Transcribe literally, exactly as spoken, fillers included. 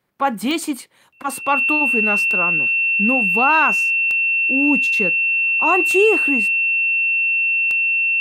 по десять паспортов иностранных. Но вас учат. Антихрист.